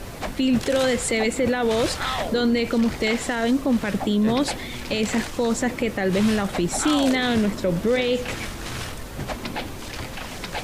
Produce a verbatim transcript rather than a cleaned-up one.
filtro de C B C La Voz, donde como ustedes saben compartimos esas cosas que tal vez en la oficina, en nuestro break,